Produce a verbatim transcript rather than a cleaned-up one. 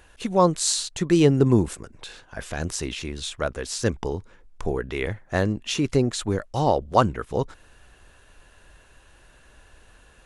He wants to be in the movement. I fancy she's rather simple, poor dear, and she thinks we're all wonderful.